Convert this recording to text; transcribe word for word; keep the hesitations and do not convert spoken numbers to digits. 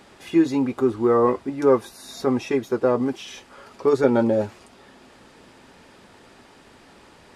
fusing because we are you have some shapes that are much closer than the